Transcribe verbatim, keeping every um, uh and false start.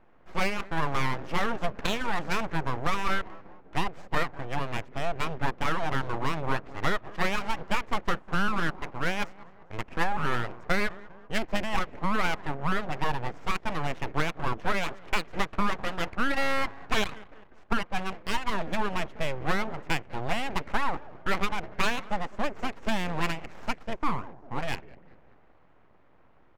Play for uh, shows of players into the roller. Good start for U M H D. Then go down and the run rips it up. Trailing. That's up the fair at the grass. McKellar and tape. U T D up through after room to go to the second. Alicia Brackmore Trans kicks McCurry up in the three. Down. Stripping an out of U M H D room to take the lead. The crew are headed back to the Sweet sixteen, winning sixty-four.